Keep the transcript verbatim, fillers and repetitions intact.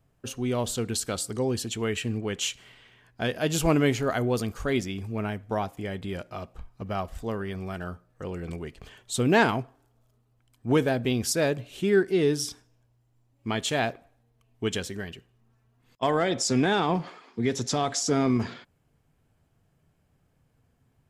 We also discussed the goalie situation, which I, I just wanted to make sure I wasn't crazy when I brought the idea up about Fleury and Lehner earlier in the week. So now, with that being said, here is my chat with Jesse Granger. All right, so now we get to talk some